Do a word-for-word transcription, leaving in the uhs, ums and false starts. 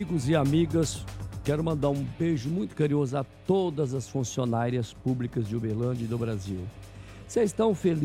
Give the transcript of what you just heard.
Amigos e amigas, quero mandar um beijo muito carinhoso a todas as funcionárias públicas de Uberlândia e do Brasil. Vocês estão felizes?